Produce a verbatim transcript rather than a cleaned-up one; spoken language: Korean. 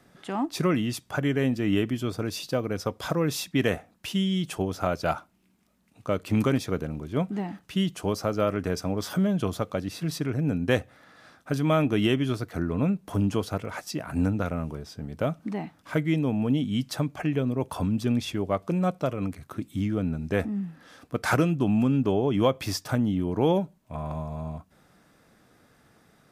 그렇죠? 칠월 이십팔일에 이제 예비 조사를 시작을 해서 팔월 십일에 피조사자, 그러니까 김건희 씨가 되는 거죠. 네. 피조사자를 대상으로 서면 조사까지 실시를 했는데, 하지만 그 예비 조사 결론은 본 조사를 하지 않는다라는 거였습니다. 네. 학위 논문이 이천팔년으로 검증 시효가 끝났다라는 게 그 이유였는데, 음. 뭐 다른 논문도 이와 비슷한 이유로 어,